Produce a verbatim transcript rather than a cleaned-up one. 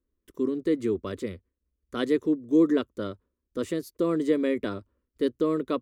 करून तें जेवपाचें. ताजें खूब गोड लागता, तशेंच तण जें मेळटा, तें तण काप